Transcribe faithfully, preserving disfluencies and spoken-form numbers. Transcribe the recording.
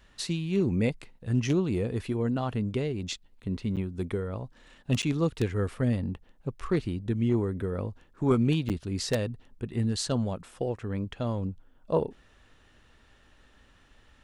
"See you, Mick, and Julia, if you are not engaged," continued the girl, and she looked at her friend, a pretty, demure girl, who immediately said, but in a somewhat faltering tone, "Oh,